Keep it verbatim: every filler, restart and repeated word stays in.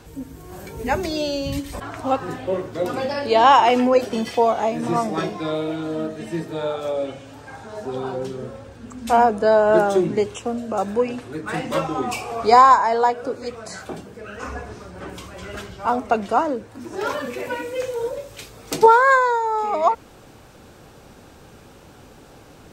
Yummy! What? Yeah, I'm waiting for. I'm this hungry. Is like the, this is the the, uh, the lechon. lechon baboy. Lechon baboy. Yeah, I like to eat. Ang tagal. Wow!